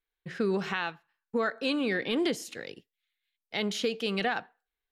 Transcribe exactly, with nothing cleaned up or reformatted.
who have who are in your industry and shaking it up.